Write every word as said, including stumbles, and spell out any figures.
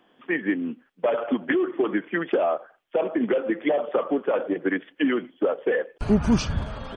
season, but to build for the future, something that the club supporters have refused to accept. We'll push.